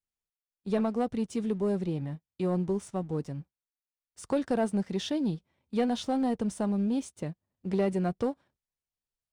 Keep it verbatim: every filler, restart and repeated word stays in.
Я могла прийти в любое время, и он был свободен. Сколько разных решений я нашла на этом самом месте, глядя на то,